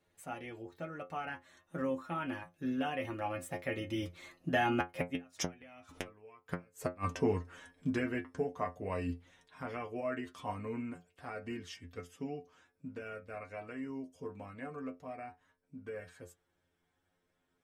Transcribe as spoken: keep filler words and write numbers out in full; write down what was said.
ساري غوښتلو لپاره روښانه لارې هم رامنځته کړې دي. د مرکزي استرالیا خپلواک سناتور ډیوډ پوکاک وایي هغه غواړي قانون تعدیل شي ترڅو د درغلیو قربانیانو لپاره د خص